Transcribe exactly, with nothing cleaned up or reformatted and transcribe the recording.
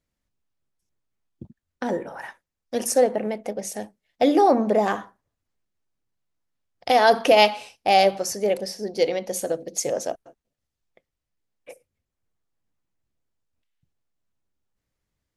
Allora, il sole permette questa... È l'ombra! Eh, ok, eh, posso dire questo suggerimento è stato prezioso.